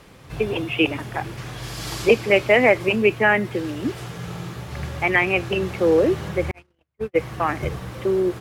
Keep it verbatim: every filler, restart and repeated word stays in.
in Sri Lanka. This letter has been returned to me, and I have been told that I need to respond to